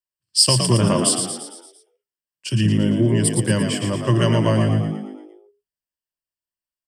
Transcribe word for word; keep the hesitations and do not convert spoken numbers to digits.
Software House, czyli my głównie skupiamy się na programowaniu,